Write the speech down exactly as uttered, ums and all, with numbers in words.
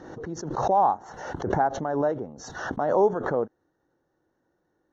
a piece of cloth to patch my leggings, my overcoat